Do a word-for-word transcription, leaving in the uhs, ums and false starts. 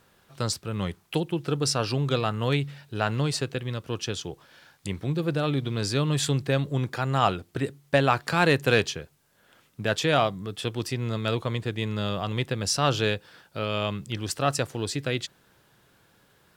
înspre noi. Totul trebuie să ajungă la noi, la noi se termină procesul. Din punct de vedere al lui Dumnezeu, noi suntem un canal pe la care trece. De aceea, cel puțin mi-aduc aminte din anumite mesaje, uh, ilustrația folosită aici